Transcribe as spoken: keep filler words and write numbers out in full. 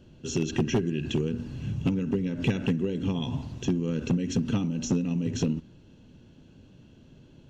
has contributed to it. I'm going to bring up Captain Greg Hall to uh, to make some comments, and then I'll make some